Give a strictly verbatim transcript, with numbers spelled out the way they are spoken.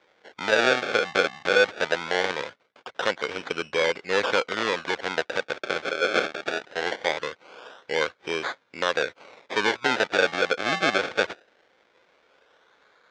No room for a bird for the morning to comfort him for the dog, nor shall anyone give him the pepper for his father or his mother. So this brings up the idea that we do this